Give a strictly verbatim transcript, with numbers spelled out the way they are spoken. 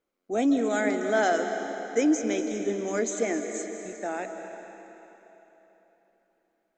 When you are in love, things make even more sense, he thought.